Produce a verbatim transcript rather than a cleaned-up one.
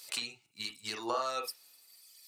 You, you love